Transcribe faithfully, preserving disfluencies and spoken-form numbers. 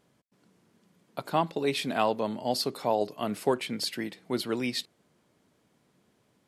A compilation album, also called "On Fortune Street", was released.